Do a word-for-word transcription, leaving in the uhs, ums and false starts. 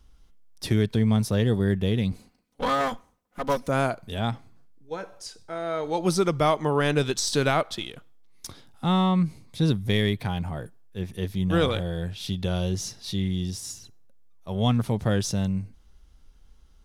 two or three months later, we were dating. Wow. How about that? Yeah. What uh, what was it about Miranda that stood out to you? Um, she has a very kind heart. If if you know really? her, she does. She's a wonderful person.